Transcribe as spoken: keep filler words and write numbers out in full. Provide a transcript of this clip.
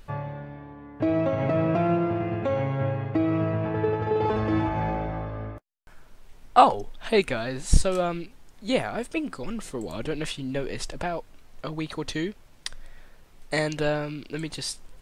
Oh, hey guys, so um, yeah, I've been gone for a while, I don't know if you noticed, about a week or two, and um, let me just